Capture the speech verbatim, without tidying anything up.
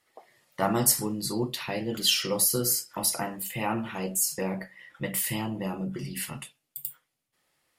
Damals wurden so Teile des Schlosses aus einem Fernheizwerk mit Fernwärme beliefert.